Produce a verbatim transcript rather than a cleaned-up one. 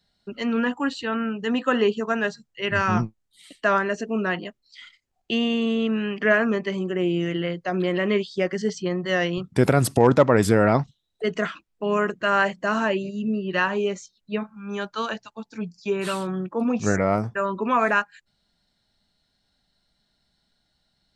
en una excursión de mi colegio cuando eso era, Ujú. estaba en la secundaria. Y mm, realmente es increíble también la energía que se siente ahí. Te transporta, parece, ¿verdad? Te transporta, estás ahí, mirás y decís, Dios mío, todo esto construyeron, ¿cómo ¿Verdad? hicieron? ¿Cómo habrá